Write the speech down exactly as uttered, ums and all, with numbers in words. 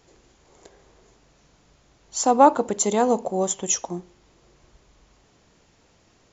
собака потеряла косточку